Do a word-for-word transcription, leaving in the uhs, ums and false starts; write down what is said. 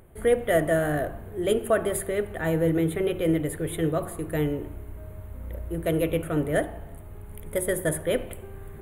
script, uh, the link for this script I will mention it in the description box. You can you can get it from there. This is the script.